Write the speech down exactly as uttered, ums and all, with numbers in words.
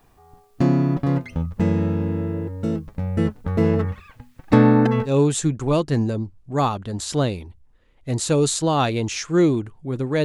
Those who dwelt in them robbed and slain, and so sly and shrewd were the red